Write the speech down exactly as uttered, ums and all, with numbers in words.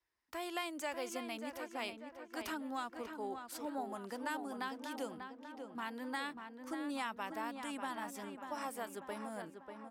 Tie line जागायजेननायनि थाखाय गोथां मुवाफोरखौ समाव मोनगोन ना मोना गिदों, मानोना खुननि आबादा दैबानाजों खहा जाजोब्बायमोन।